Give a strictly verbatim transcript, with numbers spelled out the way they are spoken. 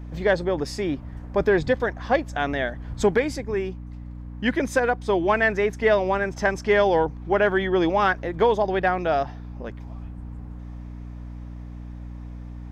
if you guys will be able to see, but there's different heights on there. So basically, you can set up so one end's eight scale and one end's ten scale or whatever you really want. It goes all the way down to like